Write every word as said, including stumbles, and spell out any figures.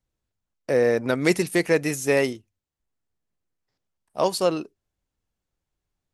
آه، نميت الفكرة دي ازاي؟ اوصل